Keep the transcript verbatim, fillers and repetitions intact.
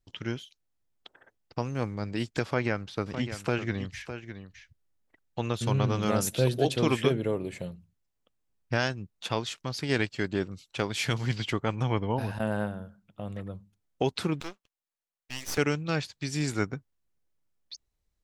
Oturuyoruz. Tanımıyorum ben de. İlk defa gelmiş zaten. İlk staj günüymüş. Onu da sonradan Hmm, yani öğrendik. İşte stajda çalışıyor oturdu. biri orada şu an. Yani çalışması gerekiyor diyelim. Çalışıyor muydu çok anlamadım ama. Ha, anladım. Oturdu. Bilgisayar önünü açtı. Bizi izledi.